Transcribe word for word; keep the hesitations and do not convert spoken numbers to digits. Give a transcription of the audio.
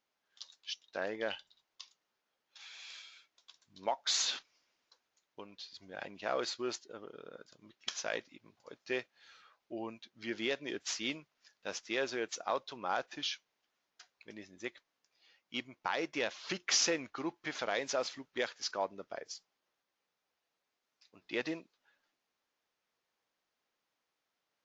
Steiger, Max und das ist mir eigentlich auch alles Wurst, also Mitgliedszeit eben heute. Und wir werden jetzt sehen, dass der also jetzt automatisch, wenn ich es nicht sehe, eben bei der fixen Gruppe Vereinsausflug Berchtesgaden dabei ist. Und der den